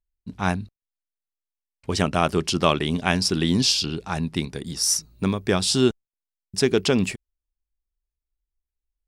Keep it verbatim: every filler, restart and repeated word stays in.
安，我想大家都知道临安是临时安定的意思，那么表示这个政权